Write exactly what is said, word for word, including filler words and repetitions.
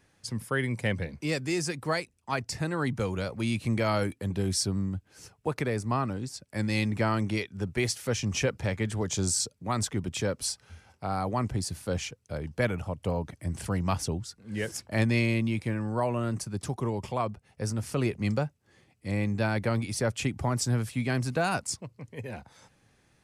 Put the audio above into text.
some freedom camping. Yeah, there's a great itinerary builder where you can go and do some wicked as manus and then go and get the best fish and chip package, which is one scoop of chips, uh, one piece of fish, a battered hot dog, and three mussels. Yes. And then you can roll on into the Tokoroa Club as an affiliate member and uh, go and get yourself cheap pints and have a few games of darts. Yeah.